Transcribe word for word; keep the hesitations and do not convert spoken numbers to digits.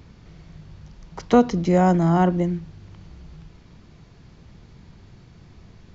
кто то диана арбин